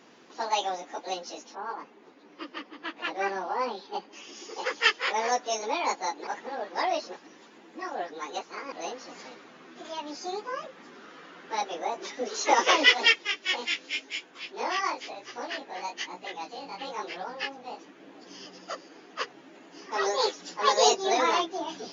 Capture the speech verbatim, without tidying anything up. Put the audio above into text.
I felt like I was a couple inches taller. I don't know why. When I looked in the mirror, I thought, look, no, it's very small. No, I guess I had inches. Did you have your shoes on? Well, my wet boots on. No, it's, it's funny, but I, I think I did. I think I'm growing a little bit. I'm a, I'm a late bloomer.